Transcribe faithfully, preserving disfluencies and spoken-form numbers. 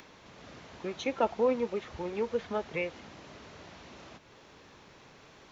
Включи какую-нибудь хуйню посмотреть.